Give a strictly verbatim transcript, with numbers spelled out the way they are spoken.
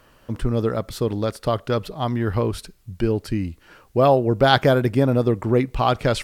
Welcome to another episode of Let's Talk Dubs. I'm your host, Bill T. Well, we're back at it again. Another great podcast